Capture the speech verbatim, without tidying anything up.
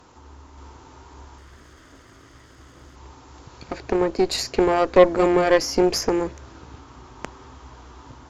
автоматический молоток гомера симпсона.